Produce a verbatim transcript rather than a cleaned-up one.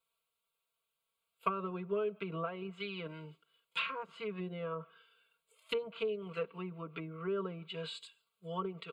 Father, we won't be lazy and passive in our thinking that we would be really just wanting to